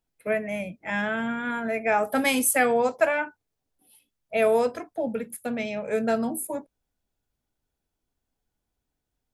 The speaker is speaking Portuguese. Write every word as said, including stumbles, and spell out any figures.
Pro Enem. Ah, legal. Também isso é outra, é outro público também. Eu, eu ainda não fui